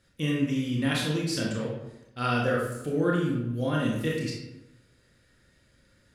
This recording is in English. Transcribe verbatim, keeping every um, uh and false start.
In the National League Central, uh, they're forty-one and fifty.